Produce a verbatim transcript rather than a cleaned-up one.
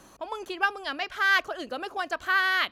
เพราะมึงคิดว่ามึงอ่ะไม่พลาดคนอื่นก็ไม่ควรจะพลาด